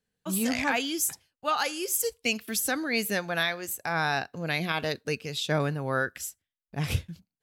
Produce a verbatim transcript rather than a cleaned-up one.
I'll you say, have- I used well, I used to think for some reason when I was uh, when I had a like a show in the works back